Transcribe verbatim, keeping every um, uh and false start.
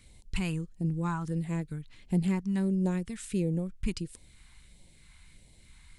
pale and wild and haggard, and had known neither fear nor pity.